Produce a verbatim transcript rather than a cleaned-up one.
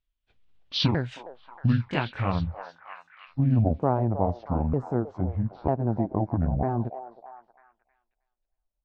Surf. League dot com. Liam O'Brien of Australia is served in Heat seven of the opening round.